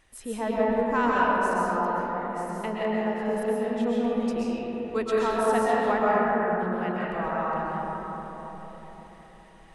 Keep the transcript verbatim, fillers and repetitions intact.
He had been proud of and of his unusual beauty, which caused such wonder when he went abroad.